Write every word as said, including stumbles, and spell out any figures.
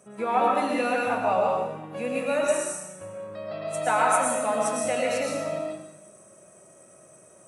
You all will learn about universe, stars and constellation,